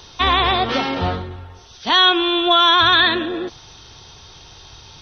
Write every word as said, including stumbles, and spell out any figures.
Someone